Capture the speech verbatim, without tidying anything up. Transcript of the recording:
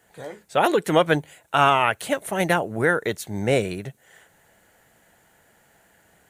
Okay. So I looked them up, and I uh, can't find out where it's made.